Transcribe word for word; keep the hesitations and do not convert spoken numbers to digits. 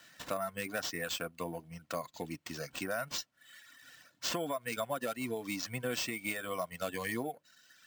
talán még veszélyesebb dolog, mint a kovid tizenkilenc. Szó van még a magyar ivóvíz minőségéről, ami nagyon jó.